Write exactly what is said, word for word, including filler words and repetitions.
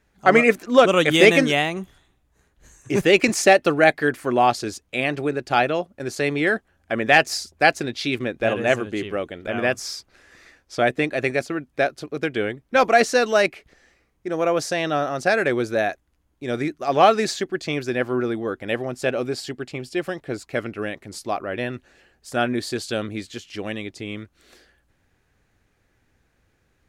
I mean, if look, little if yin they can, and yang. If they can set the record for losses and win the title in the same year, I mean, that's that's an achievement that'll that never be broken. No. I mean, that's so. I think I think that's what that's what they're doing. No, but I said like, you know, what I was saying on, on Saturday was that you know the, a lot of these super teams they never really work, and everyone said, oh, this super team's different because Kevin Durant can slot right in. It's not a new system. He's just joining a team.